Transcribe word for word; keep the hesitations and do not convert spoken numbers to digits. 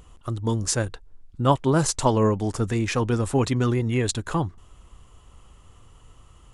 And Mung said, "Not less tolerable to thee shall be the forty million years to come."